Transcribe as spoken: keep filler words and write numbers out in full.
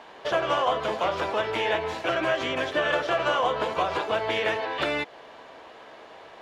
Шаргал алтын кашыклар кирәк, өрмә җимешләре шаргал алтын кашыклар кирәк.